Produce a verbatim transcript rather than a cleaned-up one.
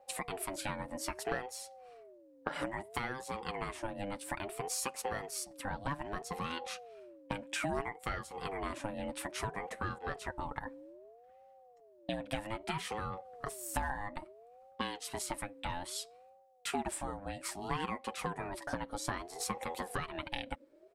for infants younger than six months, one hundred thousand international units for infants six months through eleven months of age, and two hundred thousand international units for children twelve months or older. You would give an additional, a third, age-specific dose two to four weeks later to children with clinical signs and symptoms of vitamin A